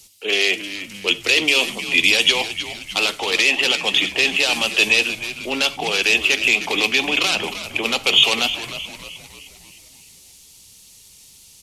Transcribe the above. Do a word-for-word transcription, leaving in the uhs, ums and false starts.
eh, o el premio, diría yo, a la coherencia, a la consistencia, a mantener una coherencia que en Colombia es muy raro, que una persona